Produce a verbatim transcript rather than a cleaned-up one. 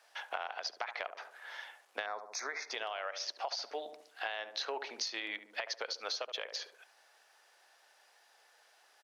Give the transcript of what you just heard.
uh, as a backup. Now, drift in I R S is possible, and talking to experts on the subject,